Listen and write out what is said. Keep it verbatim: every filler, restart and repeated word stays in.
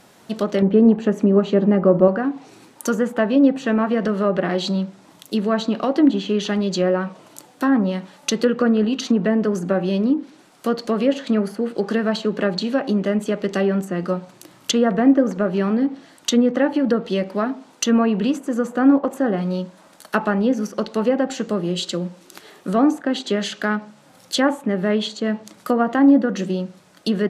i potępieni przez miłosiernego Boga, to zestawienie przemawia do wyobraźni. I właśnie o tym dzisiejsza niedziela. Panie, czy tylko nieliczni będą zbawieni? Pod powierzchnią słów ukrywa się prawdziwa intencja pytającego. Czy ja będę zbawiony? Czy nie trafił do piekła? Czy moi bliscy zostaną ocaleni? A Pan Jezus odpowiada przypowieścią. Wąska ścieżka, ciasne wejście, kołatanie do drzwi i